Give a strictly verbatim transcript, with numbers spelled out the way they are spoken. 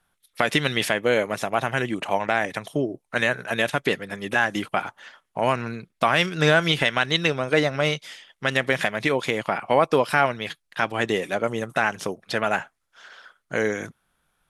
ไฟที่มันมีไฟเบอร์มันสามารถทำให้เราอยู่ท้องได้ทั้งคู่อันเนี้ยอันเนี้ยถ้าเปลี่ยนเป็นอันนี้ได้ดีกว่าเพราะว่ามันต่อให้เนื้อมีไขมันนิดนึงมันก็ยังไม่มันยังเป็นไขมันที่โอเคกว่าเพราะว่าตัวข้าวมันมีคาร์โบไฮเดรตแล้วก็มีน้ำตาลสูงใช่ไหมล่ะเออ